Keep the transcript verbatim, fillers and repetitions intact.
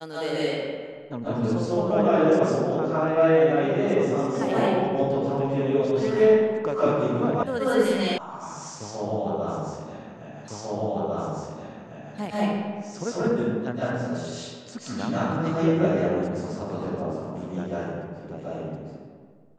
なので、なるほど。そこがやっぱりそう考えないで、そのはい。もっと楽しめるようにして深く、はい。そうですね。あ、そうなんですね。そうなんですね。はい。それって何ですか、し月何回ぐらいやるんですか、そのサブジェクトのフリータイムって。